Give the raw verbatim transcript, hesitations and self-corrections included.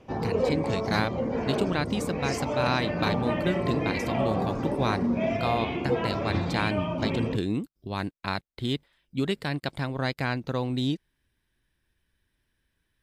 กันเช่นเคยครับในช่วงเวลาที่สบายๆบ่ายโมงครึ่งถึงบ่ายสองโมงของทุกวันก็ตั้งแต่วันจันทร์ไปจนถึงวันอาทิตย์อยู่ด้วยกันกับทางรายการตรงนี้